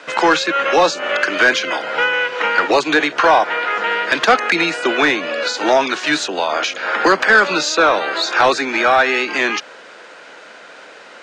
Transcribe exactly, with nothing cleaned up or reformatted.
Of course, it wasn't conventional. There wasn't any prop, and tucked beneath the wings, along the fuselage, were a pair of nacelles housing the I A engine.